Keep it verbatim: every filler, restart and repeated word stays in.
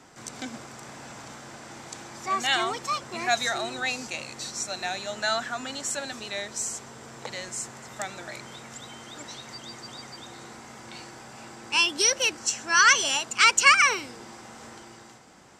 And now you have your own rain gauge, so now you'll know how many centimeters it is from the rain. And you can try it at home.